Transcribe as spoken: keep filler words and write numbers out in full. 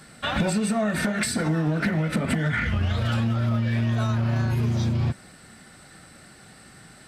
This is our effects that we're working with up here.